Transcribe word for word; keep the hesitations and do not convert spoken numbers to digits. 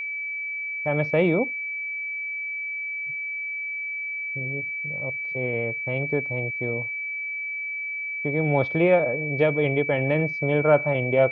क्या मैं सही हूँ? ये okay, thank you thank you. क्योंकि मोस्टली जब इंडिपेंडेंस मिल रहा था इंडिया